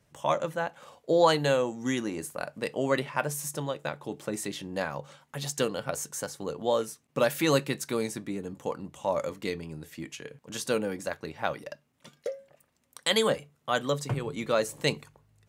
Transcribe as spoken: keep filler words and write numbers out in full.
part of that. All I know really is that they already had a system like that called PlayStation Now. I just don't know how successful it was, but I feel like it's going to be an important part of gaming in the future. I just don't know exactly how yet. Anyway, I'd love to hear what you guys think.